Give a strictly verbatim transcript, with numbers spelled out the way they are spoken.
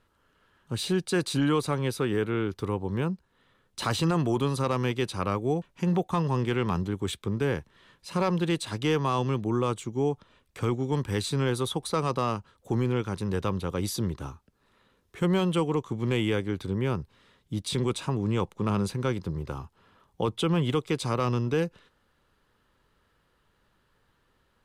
실제 진료상에서 예를 들어보면 자신은 모든 사람에게 잘하고 행복한 관계를 만들고 싶은데 사람들이 자기의 마음을 몰라주고 결국은 배신을 해서 속상하다 고민을 가진 내담자가 있습니다. 표면적으로 그분의 이야기를 들으면 이 친구 참 운이 없구나 하는 생각이 듭니다. 어쩌면 이렇게 잘하는데